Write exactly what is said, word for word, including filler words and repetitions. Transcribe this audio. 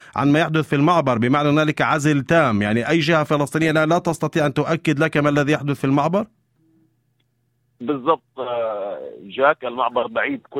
عن ما يحدث في المعبر، بمعنى هنالك عزل تام، يعني أي جهة فلسطينية لا تستطيع أن تؤكد لك ما الذي يحدث في المعبر؟ بالضبط جاك، المعبر بعيد كل